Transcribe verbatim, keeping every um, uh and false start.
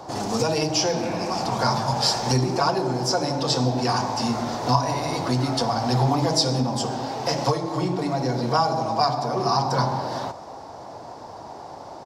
Da Lecce, un altro capo dell'Italia, dove nel Salento siamo piatti, no? e, e quindi insomma, le comunicazioni non sono... E poi qui, prima di arrivare da una parte all'altra,